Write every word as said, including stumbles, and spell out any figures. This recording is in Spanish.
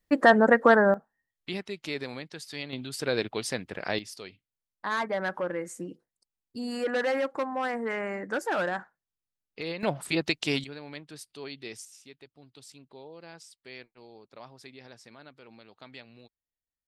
¿Qué tal? No recuerdo. Fíjate que de momento estoy en la industria del call center, ahí estoy. Ah, ya me acordé, sí. ¿Y el horario cómo es de doce horas? Eh, no, fíjate que yo de momento estoy de siete punto cinco horas, pero trabajo seis días a la semana, pero me lo cambian mucho.